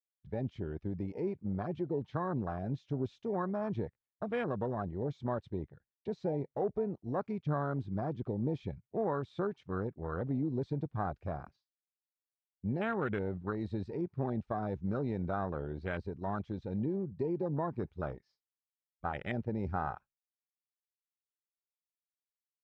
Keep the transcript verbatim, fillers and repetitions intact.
Venture through the eight magical charm lands to restore magic. Available on your smart speaker. Just say, "Open Lucky Charms Magical Mission," or search for it wherever you listen to podcasts. Narrative raises eight point five million dollars as it launches a new data marketplace. By Anthony Ha.